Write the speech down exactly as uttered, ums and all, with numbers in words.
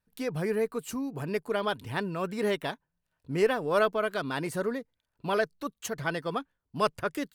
के भइरहेको छु भन्ने कुरामा ध्यान नदिइरहेका मेरा वरपरका मानिसहरूले मलाई तुच्छ ठानेकोमा म थकित छु।